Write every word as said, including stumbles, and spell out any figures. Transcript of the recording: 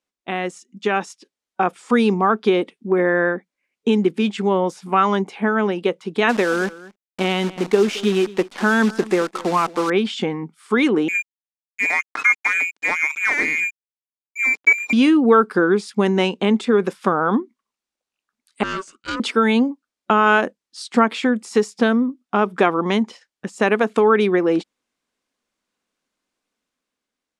as just a free market where individuals voluntarily get together and negotiate the terms of their cooperation freely. View workers, when they enter the firm, as entering a structured system of government, a set of authority relations.